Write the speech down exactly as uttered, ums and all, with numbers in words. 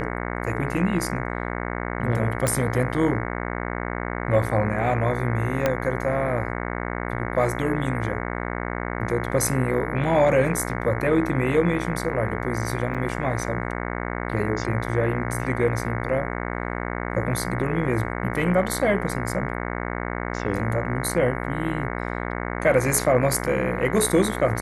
Até que eu entendi isso, né? Então, tipo assim, eu tento... Igual eu falo, né? Ah, nove e meia eu quero estar, tipo, quase dormindo já. Então, tipo assim, eu, uma hora antes, tipo, até oito e meia eu mexo no celular. Depois disso eu já não mexo mais, sabe? E aí eu tento já ir me desligando, assim, pra, pra conseguir dormir mesmo. E tem dado certo, assim, sabe? Sim. Tem dado muito certo. E, cara, às vezes você fala, nossa, é, é gostoso ficar